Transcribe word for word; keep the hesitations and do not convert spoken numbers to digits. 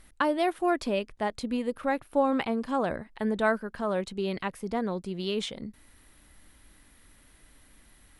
I therefore take that to be the correct form and color, and the darker color to be an accidental deviation.